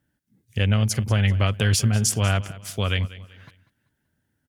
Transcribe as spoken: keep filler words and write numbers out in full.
Yeah, no one's complaining about their cement slab flooding.